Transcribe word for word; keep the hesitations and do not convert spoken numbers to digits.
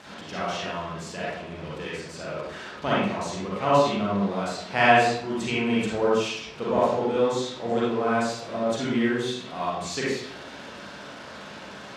Josh Allen instead, Khalil Diggs. So playing Kelce, but Kelce nonetheless has routinely torched the Buffalo Bills over the last uh, two years. Um, six.